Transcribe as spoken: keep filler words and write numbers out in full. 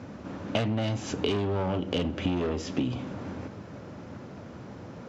N S, AWOL and P O S B.